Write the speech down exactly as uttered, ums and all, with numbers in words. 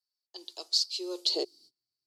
and obscure text.